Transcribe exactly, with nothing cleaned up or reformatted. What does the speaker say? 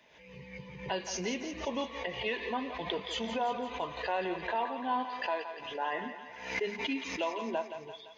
Als Nebenprodukt erhielt man unter Zugabe von Kaliumcarbonat kalten Leim den tiefblauen Lappen nicht.